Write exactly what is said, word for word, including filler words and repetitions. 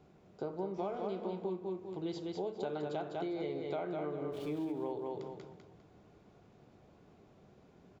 Kebun Baru neighborhood police post Jalan Jati and Gardner Hill Road.